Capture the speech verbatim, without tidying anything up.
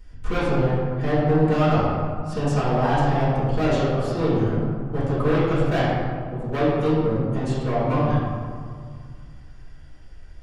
prisoner had been done up since I last had the pleasure of seeing her, with a great effect of white apron and straw bonnet.